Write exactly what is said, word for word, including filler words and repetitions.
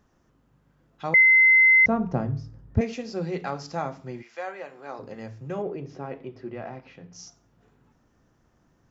However, sometimes patients who hit our staff may be very unwell and have no insight into their actions.